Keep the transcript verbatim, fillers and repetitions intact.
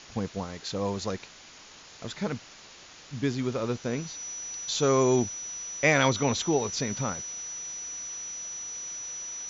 point blank. So I was like, I was kind of busy with other things. So, and I was going to school at the same time.